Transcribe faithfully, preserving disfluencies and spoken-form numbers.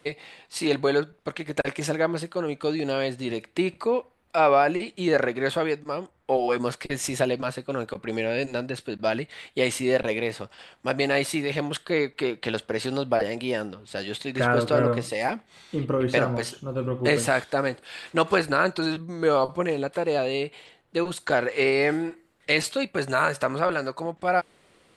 Sí, el vuelo, porque qué tal que salga más económico de una vez directico a Bali y de regreso a Vietnam, o vemos que sí sale más económico primero Vietnam, después Bali y ahí sí de regreso. Más bien ahí sí dejemos que, que, que los precios nos vayan guiando. O sea, yo estoy Claro, dispuesto a lo que claro. sea, pero Improvisamos, pues no te preocupes. exactamente. No, pues nada, entonces me voy a poner en la tarea de, de buscar em, esto y pues nada, estamos hablando como para